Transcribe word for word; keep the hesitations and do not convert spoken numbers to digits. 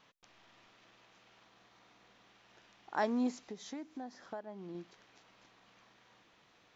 они спешит нас хоронить